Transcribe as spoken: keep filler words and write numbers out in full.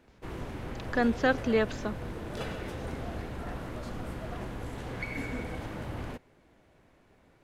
концерт лепса